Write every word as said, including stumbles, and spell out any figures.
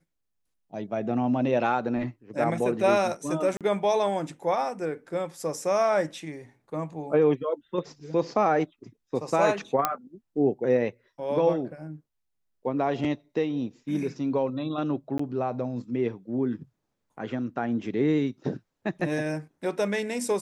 Aí vai dando uma maneirada, né? É, Jogar uma mas você bola de vez em tá, você tá quando. jogando bola onde? Quadra? Campo society? Aí Campo eu jogo so- society, society, society? quadro, um pouco. É, Ó, igual bacana. quando a gente tem filho, assim, igual nem lá no clube, lá dá uns mergulhos, a gente não tá em direito. É, eu também nem sou